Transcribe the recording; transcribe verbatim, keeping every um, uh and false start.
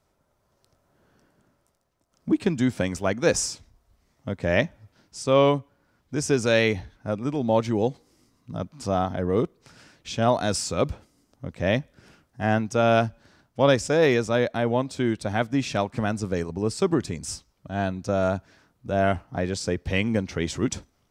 we can do things like this. Okay, so this is a, a little module that uh, I wrote, shell as sub. Okay, and uh, what I say is I, I want to, to have these shell commands available as subroutines. And uh, there I just say ping and trace route.